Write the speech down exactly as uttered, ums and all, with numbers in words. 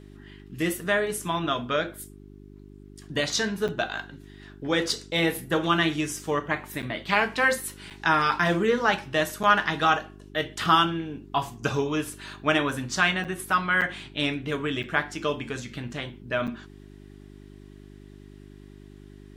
this very small notebook, the Shinzeben, which is the one I use for practicing my characters. Uh, I really like this one. I got a ton of those when I was in China this summer, and they're really practical because you can take them